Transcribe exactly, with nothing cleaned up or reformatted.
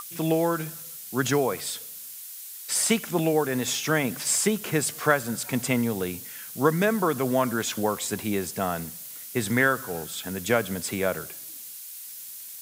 the Lord, rejoice. Seek the Lord in his strength. Seek his presence continually. Remember the wondrous works that he has done, his miracles and the judgments he uttered.